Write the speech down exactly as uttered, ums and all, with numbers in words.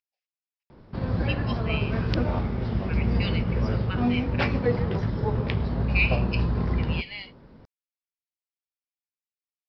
tipos de, de regiones que son más densas, que estos que vienen